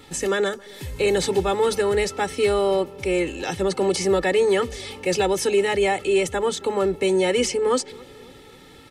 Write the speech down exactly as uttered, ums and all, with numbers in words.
Semana eh, nos ocupamos de un espacio que hacemos con muchísimo cariño, que es La Voz Solidaria, y estamos como empeñadísimos